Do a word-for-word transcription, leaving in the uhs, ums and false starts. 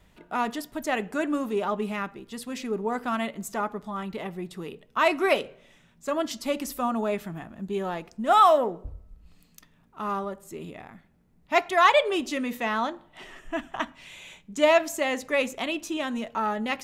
uh, just puts out a good movie, I'll be happy. Just wish he would work on it and stop replying to every tweet. I agree. Someone should take his phone away from him and be like, no. Uh, let's see here. Hector, I didn't meet Jimmy Fallon. Dev says, Grace, any tea on the uh, next